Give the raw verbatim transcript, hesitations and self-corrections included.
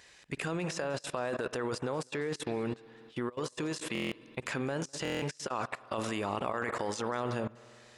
Becoming satisfied that there was no serious wound, he rose to his feet and commenced taking stock of the odd articles around him.